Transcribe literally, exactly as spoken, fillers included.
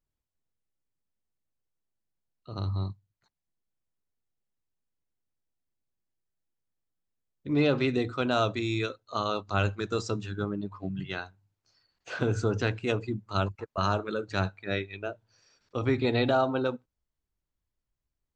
हाँ हाँ। नहीं अभी देखो ना, अभी अ, भारत में तो सब जगह मैंने घूम लिया है। तो सोचा कि अभी भारत के बाहर मतलब जाके आएंगे ना, तो अभी कनाडा मतलब